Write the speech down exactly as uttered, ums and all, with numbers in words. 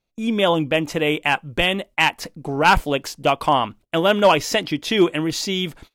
emailing Ben today at ben at graflix dot com and let him know I sent you too, and receive